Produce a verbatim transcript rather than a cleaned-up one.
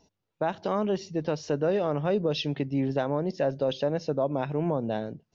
وقت آن رسیده تا صدای آنهایی باشیم که دیرزمانی است از داشتن صدا محروم مانده‌اند.